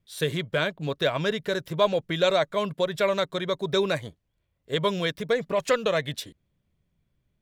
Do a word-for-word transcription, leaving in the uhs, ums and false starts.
ସେହି ବ୍ୟାଙ୍କ ମୋତେ ଆମେରିକାରେ ଥିବା ମୋ ପିଲାର ଆକାଉଣ୍ଟ ପରିଚାଳନା କରିବାକୁ ଦେଉନାହିଁ, ଏବଂ ମୁଁ ଏଥିପାଇଁ ପ୍ରଚଣ୍ଡ ରାଗିଛି।